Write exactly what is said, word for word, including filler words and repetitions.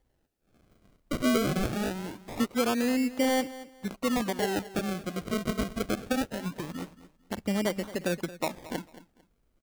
Sicuramente il tema dell'allattamento di fronte a queste persone è un tema, perché non è che si presupposto.